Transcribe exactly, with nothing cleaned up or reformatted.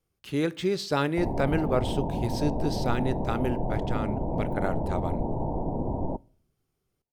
کھیل چھِ سانہِ تامِل ورثُک حصہٕ تہٕ سانہِ تامِل پہچان برقرار تھاوان۔